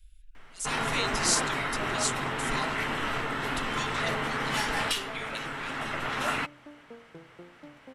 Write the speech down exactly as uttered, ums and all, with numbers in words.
As I faintly stooped and the swoop fell to go ahead.